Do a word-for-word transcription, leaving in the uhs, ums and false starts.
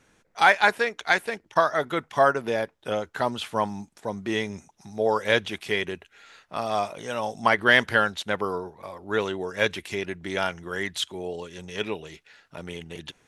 I, I think I think part a good part of that uh, comes from from being more educated. Uh, you know, my grandparents never uh, really were educated beyond grade school in Italy. I mean, they